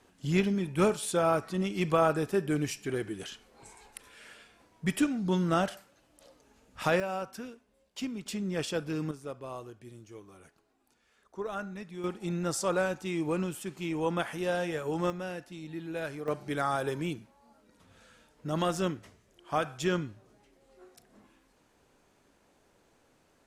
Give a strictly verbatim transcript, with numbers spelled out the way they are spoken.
yirmi dört saatini ibadete dönüştürebilir. Bütün bunlar hayatı kim için yaşadığımızla bağlı birinci olarak. Kur'an ne diyor? İnne salati ve nusuki ve mahyaya ve memati lillahi rabbil alemin. Namazım, haccım,